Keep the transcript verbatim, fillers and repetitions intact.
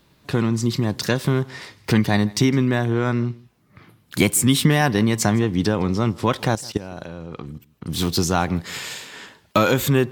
können uns nicht mehr treffen, können keine Themen mehr hören. Jetzt nicht mehr, denn jetzt haben wir wieder unseren Podcast hier äh, sozusagen eröffnet.